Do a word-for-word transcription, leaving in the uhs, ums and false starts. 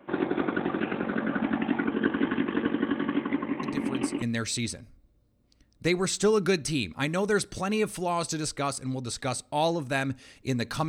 difference in their season. They were still a good team. I know there's plenty of flaws to discuss, and we'll discuss all of them in the coming